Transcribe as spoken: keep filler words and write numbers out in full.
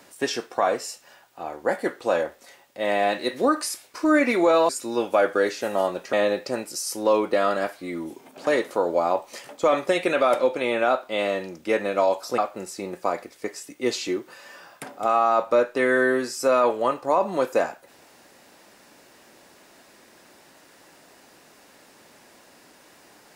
Fisher-Price uh, record player. And it works pretty well. Just a little vibration on the track, and it tends to slow down after you play it for a while. So I'm thinking about opening it up and getting it all cleaned out and seeing if I could fix the issue. Uh, but there's uh, one problem with that.